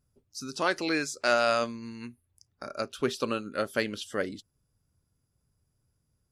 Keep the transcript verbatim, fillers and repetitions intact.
So the title is um, a twist on a, a famous phrase.